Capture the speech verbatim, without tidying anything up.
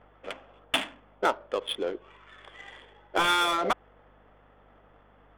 Nou, dat is leuk. Uh,